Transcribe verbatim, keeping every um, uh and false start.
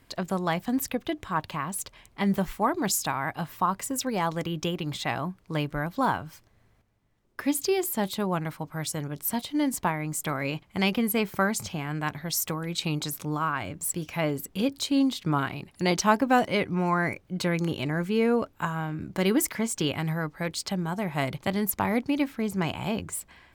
of the Life Unscripted podcast and the former star of Fox's reality dating show, Labor of Love. Christy is such a wonderful person with such an inspiring story, and I can say firsthand that her story changes lives because it changed mine. And I talk about it more during the interview, um, but it was Christy and her approach to motherhood that inspired me to freeze my eggs.